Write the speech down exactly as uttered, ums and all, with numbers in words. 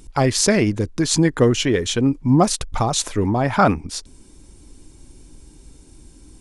I say that this negotiation must pass through my hands.